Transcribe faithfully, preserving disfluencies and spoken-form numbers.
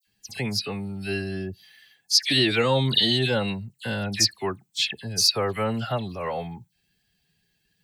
någonting som vi skriver om i den eh, Discord-servern handlar om